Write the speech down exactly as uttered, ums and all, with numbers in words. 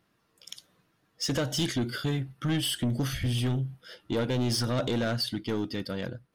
Cet article crée plus qu'une confusion et organisera, hélas, le chaos territorial.